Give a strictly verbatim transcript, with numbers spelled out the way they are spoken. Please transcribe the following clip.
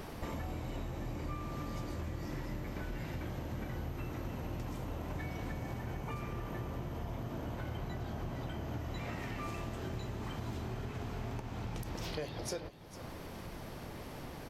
Okay, that's it.